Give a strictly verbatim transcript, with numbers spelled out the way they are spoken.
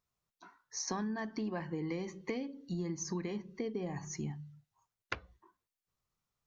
Son nativas del este y el sureste de Asia.